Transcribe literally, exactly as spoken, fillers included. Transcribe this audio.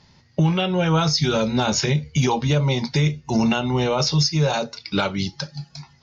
Una nueva ciudad nace y obviamente una nueva sociedad la habita.